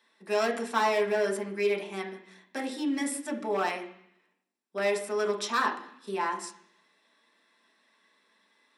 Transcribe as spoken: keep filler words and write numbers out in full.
Girl at the fire rose and greeted him, but he missed the boy. "Where's the little chap?" he asked.